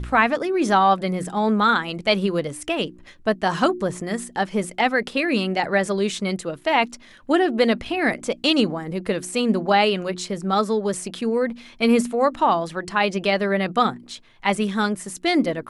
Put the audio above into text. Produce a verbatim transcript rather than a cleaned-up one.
privately resolved in his own mind that he would escape, but the hopelessness of his ever carrying that resolution into effect would have been apparent to anyone who could have seen the way in which his muzzle was secured and his four paws were tied together in a bunch as he hung suspended across